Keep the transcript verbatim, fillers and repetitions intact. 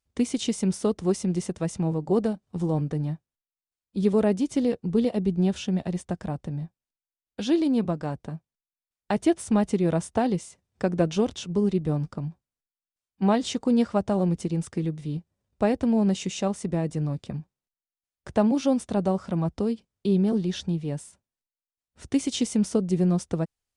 тысяча семьсот восемьдесят восьмого года в Лондоне. Его родители были обедневшими аристократами. Жили небогато. Отец с матерью расстались, когда Джордж был ребенком. Мальчику не хватало материнской любви, поэтому он ощущал себя одиноким. К тому же он страдал хромотой и имел лишний вес. В тысяча семьсот девяносто восьмом